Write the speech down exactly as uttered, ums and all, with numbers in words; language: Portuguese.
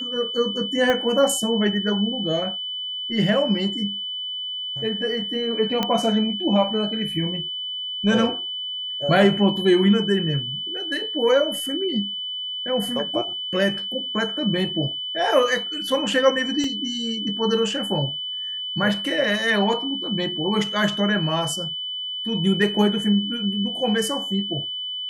eu, eu, eu tenho a recordação, velho, de algum lugar. E realmente, ele, tem- ele, tem, ele tem uma passagem muito rápida naquele filme. Não é É. não? Mas aí, Aham. pronto, veio o irlandês mesmo. O irlandês, pô, é um filme. É um filme Opa. completo, completo também, pô. É, é- só não chega ao nível de, de, de Poderoso Chefão. Mas É. que é, é ótimo também, pô. A história é massa. Tudo, o decorrer do filme, do, do começo ao fim, pô.